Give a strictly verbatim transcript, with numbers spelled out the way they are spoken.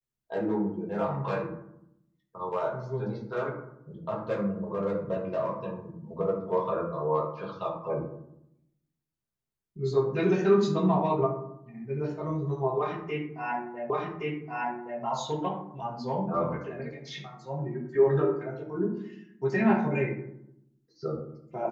قال له مليونير عبقري. هو توني بالظبط. ستارك أكتر من مجرد بدلة أو أكتر من مجرد قوة خارقة، هو شخص عبقري. بالظبط، ده اللي دخلهم صدام مع بعض بقى. يعني ده اللي دخلهم صدام مع بعض، واحد تاني مع ال... واحد تاني مع ال... مع السلطه، مع النظام، هو اه كابتن امريكا ماشي مع نظام بيقول فيه اوردر والكلام ده كله، والتاني مع الحريه. بالظبط.